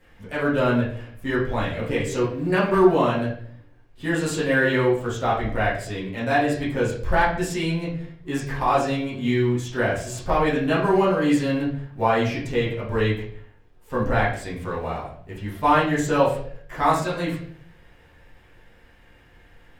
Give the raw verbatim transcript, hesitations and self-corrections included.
ever done fear playing. Okay, so number one, here's a scenario for stopping practicing, and that is because practicing is causing you stress. This is probably the number one reason why you should take a break from practicing for a while. If you find yourself constantly